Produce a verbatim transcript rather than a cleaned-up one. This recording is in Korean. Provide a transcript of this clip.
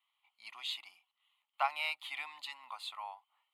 이루시리. 땅에 기름진 것으로